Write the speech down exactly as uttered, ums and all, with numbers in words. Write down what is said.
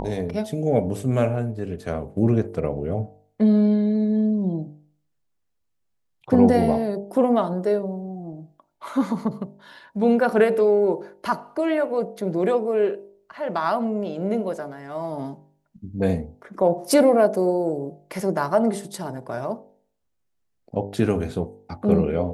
네, 걔, 친구가 무슨 말 하는지를 제가 모르겠더라고요. 음, 그러고 막, 근데 그러면 안 돼요. 뭔가 그래도 바꾸려고 좀 노력을 할 마음이 있는 거잖아요. 네, 그러니까 억지로라도 계속 나가는 게 좋지 않을까요? 억지로 계속 음. 바꾸로요.